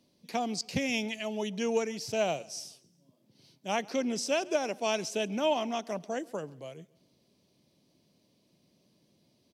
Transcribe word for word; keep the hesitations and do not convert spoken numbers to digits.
becomes king and we do what he says. Now, I couldn't have said that if I'd have said, no, I'm not going to pray for everybody.